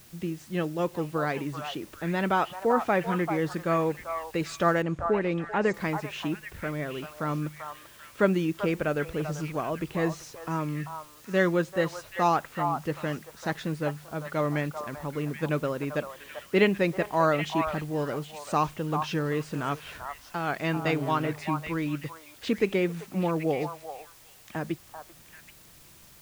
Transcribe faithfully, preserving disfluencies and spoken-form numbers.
these, you know, local varieties of sheep. And then about four or five hundred years ago, they started importing other kinds of sheep, primarily from from the U K, but other places as well, because um, there was this thought from different sections of, of government and probably the nobility that they didn't think that our own sheep had wool that was soft and luxurious enough, uh, and they wanted to breed sheep that gave more wool. Uh, be-